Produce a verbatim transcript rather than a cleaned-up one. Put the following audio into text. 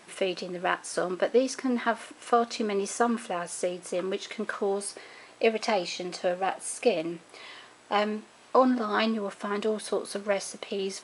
feeding the rats on, but these can have far too many sunflower seeds in, which can cause irritation to a rat's skin. Um, online you will find all sorts of recipes